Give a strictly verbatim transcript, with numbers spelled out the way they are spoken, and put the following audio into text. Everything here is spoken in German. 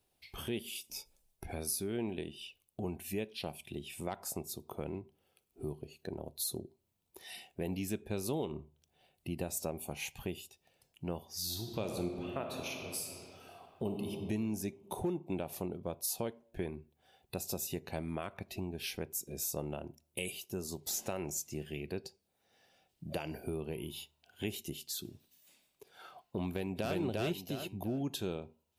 spricht, persönlich und wirtschaftlich wachsen zu können, höre ich genau zu. Wenn diese Person, die das dann verspricht, noch super sympathisch ist und ich binnen Sekunden davon überzeugt bin, dass das hier kein Marketinggeschwätz ist, sondern echte Substanz, die redet, dann höre ich richtig zu. Und wenn dann, wenn dann richtig dann, gute